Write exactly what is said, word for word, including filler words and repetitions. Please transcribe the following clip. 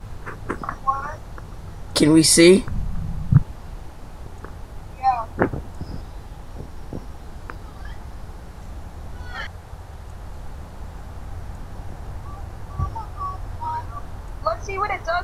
What? Can we see? Yeah. Let's see what it does.